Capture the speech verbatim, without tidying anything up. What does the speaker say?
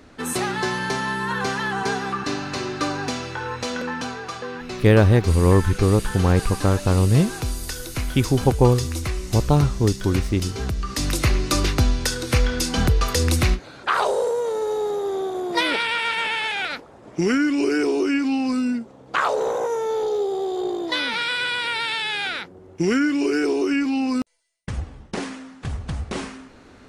একেৰাহে ঘৰৰ ভিতৰত সোমাই থকাৰ কাৰণে শিশুসকল হতাশ হৈ পৰিছিল।